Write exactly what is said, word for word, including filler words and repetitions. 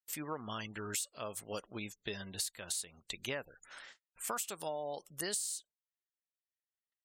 few reminders of what we've been discussing together. First of all, this